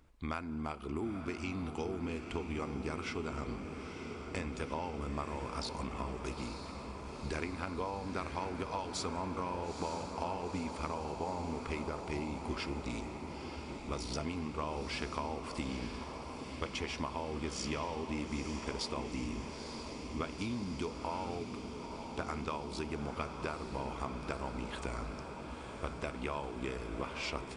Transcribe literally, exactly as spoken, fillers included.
من مغلوب این قوم طغیانگر شدم، انتقام مرا از آنها بگیر. در این هنگام درهای آسمان را با آبی فراوان و پی در پی گشودیم و زمین را شکافتیم و چشمه های زیادی بیرون فرستادیم و این دو آب به اندازه مقدر با هم درآمیختند و دریای وحشت